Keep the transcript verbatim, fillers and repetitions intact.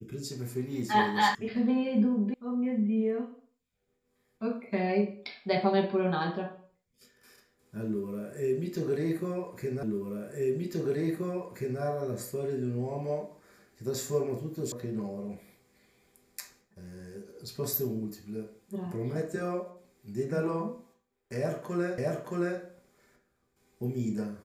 Il principe felice. Ah, ah, mi fa venire i dubbi. Oh mio Dio. Ok. Dai, fammi pure un'altra. Allora, è il mito greco che allora, è il mito greco che narra la storia di un uomo che trasforma tutto ciò che è in oro. Eh, risposte multiple. Bravo. Prometeo, Dedalo, Ercole, Ercole o Mida.